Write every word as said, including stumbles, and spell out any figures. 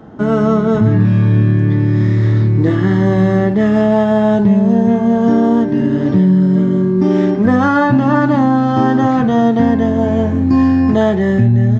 Na na na na na na na na na na na na na na.